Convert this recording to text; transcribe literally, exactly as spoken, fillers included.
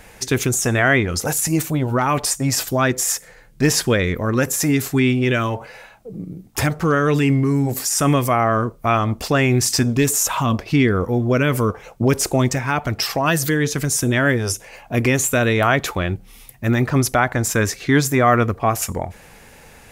different scenarios. Let's see if we route these flights this way, or let's see if we, you know, temporarily move some of our um, planes to this hub here, or whatever, what's going to happen. Tries various different scenarios against that A I twin, and then comes back and says, here's the art of the possible.